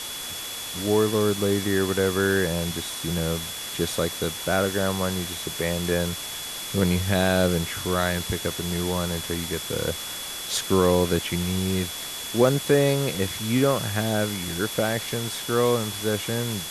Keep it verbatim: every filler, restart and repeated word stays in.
warlord lady or whatever, and just, you know, just like the battleground one, you just abandon the one you have and try and pick up a new one until you get the scroll that you need. One thing, if you don't have your faction scroll in possession,